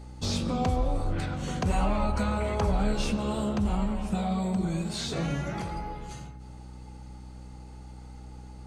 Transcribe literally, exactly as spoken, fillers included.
Now I gotta wash my mouth out with soap.